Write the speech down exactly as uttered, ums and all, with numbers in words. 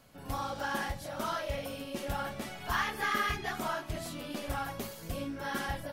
ما بچه های ایران فرزند خاک شیران این مرز